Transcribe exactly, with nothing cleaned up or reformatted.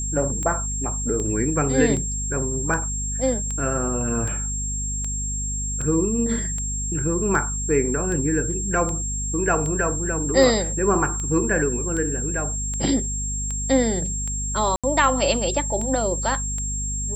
Đông Bắc, mặt đường Nguyễn Văn ừ. Linh, Đông Bắc. Ừ. Ờ, hướng hướng mặt tiền đó hình như là hướng đông, hướng đông, hướng đông, hướng đông đúng ừ. rồi. Nếu mà mặt hướng ra đường Nguyễn Văn Linh là hướng đông. Ừ. Ờ, hướng đông thì em nghĩ chắc cũng được á.